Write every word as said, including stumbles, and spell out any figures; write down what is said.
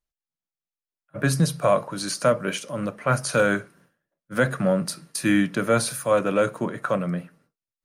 A business park was established on the Plateau Vecmont to diversify the local economy.